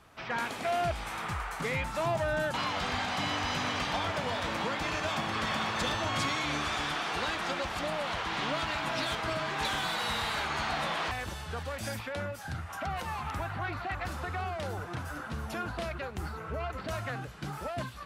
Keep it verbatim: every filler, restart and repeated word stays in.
Shot good. Game's over. Hardaway bringing it up. Double team. Length of the floor. Running jumper. Good. The Busher shoots. Hit with three seconds to go. Two seconds. One second. West.